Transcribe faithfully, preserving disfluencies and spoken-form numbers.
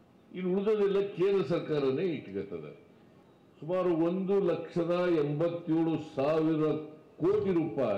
ಇನ್ನು ಉಳಿದೋದೆಲ್ಲ ಕೇಂದ್ರ ಸರ್ಕಾರನೇ ಇಟ್ಕೊತದೆ. ಸುಮಾರು ಒಂದು ಲಕ್ಷದ ಎಂಬತ್ತೇಳು ಸಾವಿರ ಕೋಟಿ ರೂಪಾಯಿ